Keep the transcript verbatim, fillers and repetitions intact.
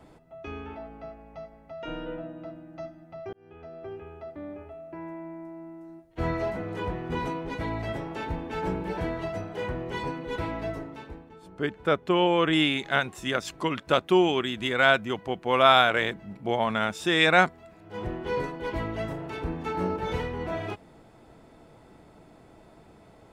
Spettatori, anzi ascoltatori di Radio Popolare, buonasera.